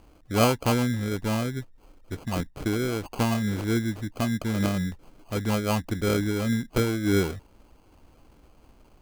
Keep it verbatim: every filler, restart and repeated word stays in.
Without telling her God, if my spirit song is ready to come to an end, I don't want to bury it any further.